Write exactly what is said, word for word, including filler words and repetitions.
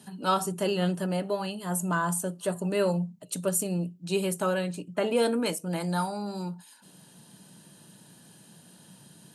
Nossa, italiano também é bom, hein? As massas, tu já comeu? Tipo assim, de restaurante italiano mesmo, né? Não.